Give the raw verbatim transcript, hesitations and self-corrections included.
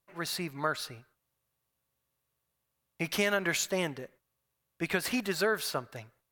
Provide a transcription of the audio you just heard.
receive mercy. He can't understand it because he deserves something.